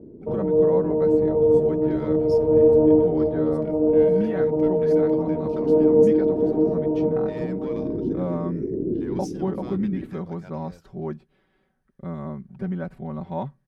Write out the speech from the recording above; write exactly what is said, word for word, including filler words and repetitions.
Akkor, amikor arról beszél, hogy, hogy milyen problémák vannak, miket okozott az, amit csináltunk, akkor, akkor mindig felhozza azt, hogy de mi lett volna, ha,